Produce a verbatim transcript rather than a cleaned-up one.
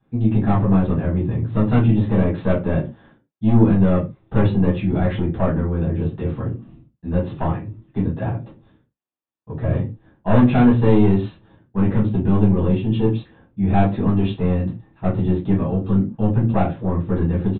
you can compromise on everything. Sometimes you just gotta accept that you and the person that you actually partner with are just different, and that's fine. You can adapt. Okay? All I'm trying to say is, when it comes to building relationships, you have to understand how to just give an open open platform for the difference